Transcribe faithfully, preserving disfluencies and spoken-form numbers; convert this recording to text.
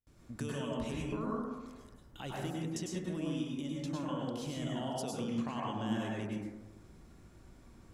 good on paper. I think that typically internal can also be problematic